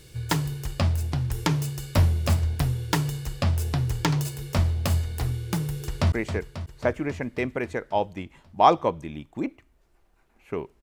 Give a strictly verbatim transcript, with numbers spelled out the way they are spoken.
pressure, saturation temperature of the bulk of the liquid. So,